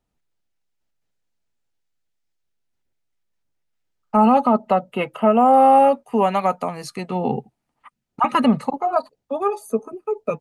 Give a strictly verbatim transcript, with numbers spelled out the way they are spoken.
辛かったっけ？辛くはなかったんですけど、なんかでも唐辛子、唐辛子そこに入った